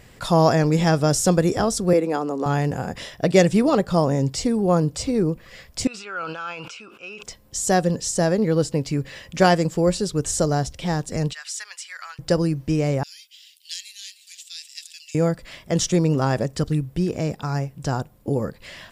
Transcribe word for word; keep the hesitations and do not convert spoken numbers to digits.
call, and we have uh, somebody else waiting on the line. Uh, again, if you want to call in, two one two, two oh nine, two eight seven seven. You're listening to Driving Forces with Celeste Katz and Jeff Simmons here on W B A I ninety-nine point five F M New York and streaming live at W B A I dot org.